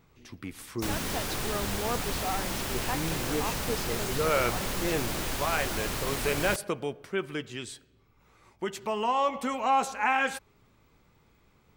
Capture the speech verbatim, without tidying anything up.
to be free. Sunsets grow more bizarre and spectacular off this preserved inviolate those inestimable privileges which belong to us as